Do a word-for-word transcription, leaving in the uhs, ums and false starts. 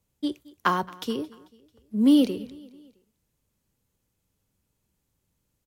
आपके मेरे